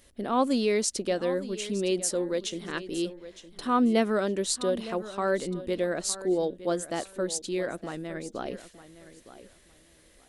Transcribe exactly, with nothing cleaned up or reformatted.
In all the years together, which he made so rich and happy, Tom never understood how hard and bitter a school was that first year of my married life.